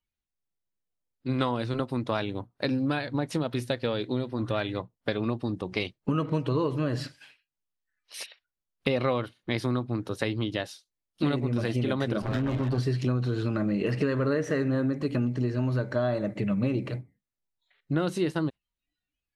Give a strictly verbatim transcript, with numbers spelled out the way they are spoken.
No, es uno punto algo. El ma- máxima pista que doy, uno punto algo, pero uno punto qué. Uno punto dos, ¿no es? Error, es uno punto seis millas. uno Eh, me punto seis imagino, kilómetros, claro. una Uno milla. punto seis kilómetros es una media. Es que de verdad esa es una métrica que no utilizamos acá en Latinoamérica. No, sí, esa